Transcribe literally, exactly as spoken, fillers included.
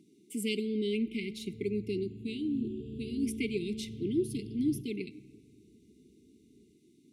fizeram uma enquete perguntando qual, qual estereótipo, não, só, não estereótipo,